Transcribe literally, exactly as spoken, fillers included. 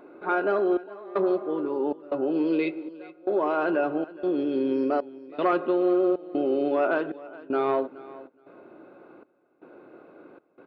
الله قلوبهم للتقوى لهم مغفرة وأجر عظيم.